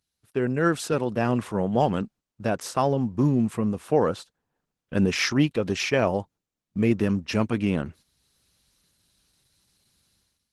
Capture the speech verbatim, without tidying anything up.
Their nerves settled down for a moment. That solemn boom from the forest and the shriek of the shell made them jump again.